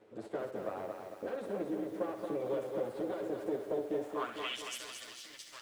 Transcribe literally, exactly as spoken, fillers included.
distracted by it. And I just want to give you props from the West Coast. You guys have stayed focused.